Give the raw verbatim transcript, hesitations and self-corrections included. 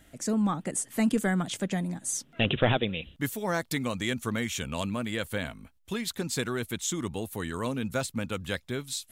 Exo Markets. Thank you very much for joining us. Thank you for having me. Before acting on the information on Money F M, please consider if it's suitable for your own investment objectives,